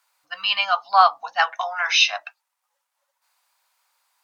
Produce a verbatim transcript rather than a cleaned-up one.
The meaning of love without ownership.